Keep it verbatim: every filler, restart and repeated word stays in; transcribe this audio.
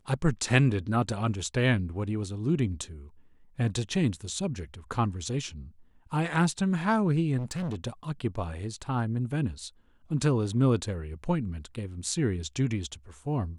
I pretended not to understand what he was alluding to, and to change the subject of conversation, I asked him how he intended to occupy his time in Venice until his military appointment gave him serious duties to perform.